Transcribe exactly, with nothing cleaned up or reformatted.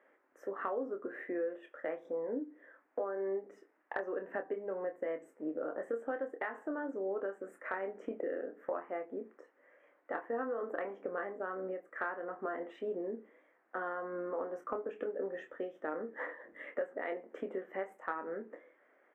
Zuhausegefühl sprechen und also in Verbindung mit Selbstliebe. Es ist heute das erste Mal so, dass es keinen Titel vorher gibt. Dafür haben wir uns eigentlich gemeinsam jetzt gerade nochmal entschieden. Ähm, und es kommt bestimmt im Gespräch dann, dass wir einen Titel fest haben.